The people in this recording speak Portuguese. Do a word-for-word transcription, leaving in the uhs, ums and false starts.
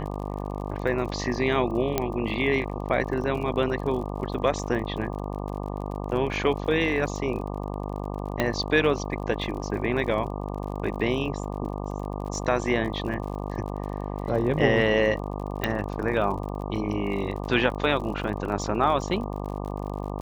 Eu falei, não, preciso ir em algum, algum dia, e Foo Fighters é uma banda que eu curto bastante, né? Então o show foi, assim, é, superou as expectativas, foi bem legal, foi bem extasiante, né? Aí é bom. É, é, foi legal. E tu já foi em algum show internacional, assim?